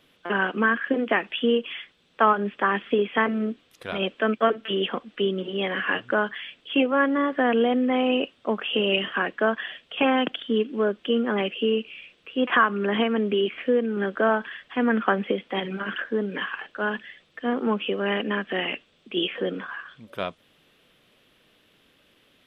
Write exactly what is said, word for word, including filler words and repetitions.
เอ่อมากขึ้นจากที่ตอน start season ในต้นต้นปีของปีนี้นะคะก็คิดว่าน่าจะเล่นได้โอเคค่ะก็แค่ keep working อะไรที่ที่ทำแล้วให้มันดีขึ้นแล้วก็ให้มัน consistent มากขึ้นนะคะก็ก็โมคิดว่าน่าจะดีขึ้นค่ะครับ